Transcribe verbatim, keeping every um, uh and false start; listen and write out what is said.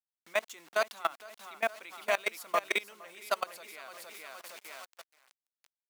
ਮੈਂ ਚਿੰਤਤ ਹਾਂ ਕਿ ਮੈਂ ਪ੍ਰੀਖਿਆ ਲਈ ਸਮੱਗਰੀ ਨੂੰ ਨਹੀਂ ਸਮਝ ਸਕਿਆ